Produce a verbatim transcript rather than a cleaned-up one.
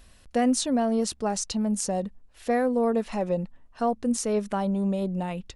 Then Sir Melias blessed him and said, Fair Lord of Heaven, help and save thy new-made knight.